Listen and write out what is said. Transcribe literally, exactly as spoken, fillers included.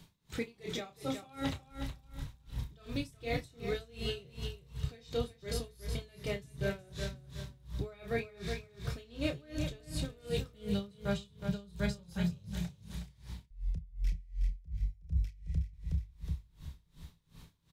pretty good job so far. Don't be scared to really push those bristles in against the wherever you're cleaning it with, just to really clean those brush those bristles. I mean.